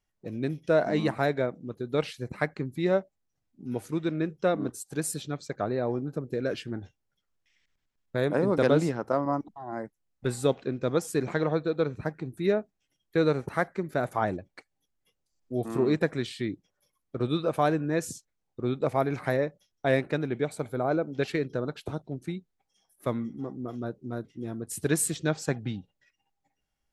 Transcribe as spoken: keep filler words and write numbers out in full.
ان انت اي مم. حاجه ما تقدرش تتحكم فيها، المفروض ان انت ما تسترسش نفسك عليها، او ان انت ما تقلقش منها. فاهم ايوه، انت بس. جليها تعمل معاها عادي. بالظبط، انت بس الحاجه الوحيده اللي تقدر تتحكم فيها، تقدر تتحكم في افعالك وفي مم. رؤيتك للشيء. ردود افعال الناس، ردود افعال الحياه، ايا كان اللي بيحصل في العالم ده شيء انت مالكش تحكم فيه. فما ما ما ما يعني ما تسترسش نفسك بيه.